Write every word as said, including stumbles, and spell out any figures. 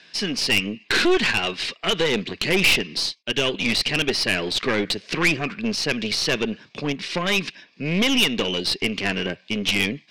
Licensing could have other implications. Adult-use cannabis sales grow to three hundred seventy-seven point five million dollars in Canada in June,